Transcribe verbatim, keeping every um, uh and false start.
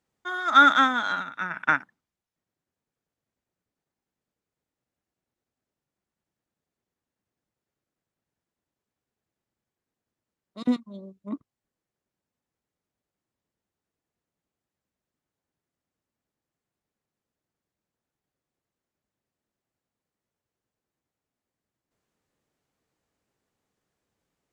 อ้อ อา ๆ ๆ ๆ ๆ อือฮึ